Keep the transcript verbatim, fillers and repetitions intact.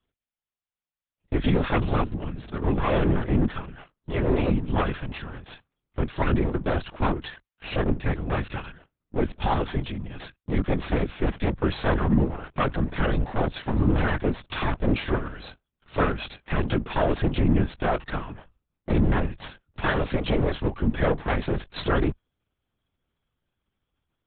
If you have loved ones that rely on your income, you need life insurance. But finding the best quote shouldn't take a lifetime. With Policy Genius, you can save fifty percent or more by comparing quotes from America's top insurers. First, head to policy genius dot com. In minutes, Policy Genius will compare prices starting